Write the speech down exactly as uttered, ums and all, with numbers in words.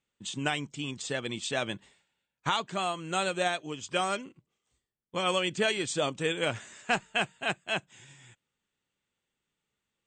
since nineteen seventy-seven. How come none of that was done? Well, let me tell you something.